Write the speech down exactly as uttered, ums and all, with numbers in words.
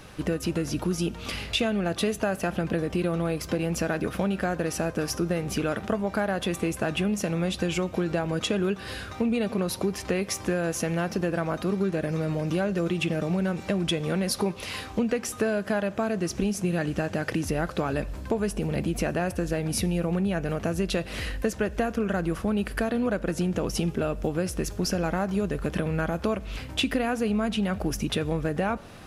de zi cu zi. Și anul acesta se află în pregătire o nouă experiență radiofonică adresată studenților. Provocarea acestei stagiuni se numește Jocul de Amăcelul, un binecunoscut text semnat de dramaturgul de renume mondial de origine română Eugen Ionescu, un text care pare desprins din realitatea crizei actuale. Povestim în ediția de astăzi a emisiunii România de Nota zece despre teatrul radiofonic care nu reprezintă o simplă poveste spusă la radio de către un narator, ci creează imagini acustice. Vom vedea